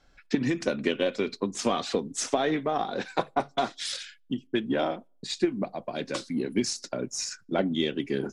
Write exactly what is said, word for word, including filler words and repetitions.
den Hintern gerettet und zwar schon zweimal. Ich bin ja Stimmenarbeiter, wie ihr wisst, als langjährige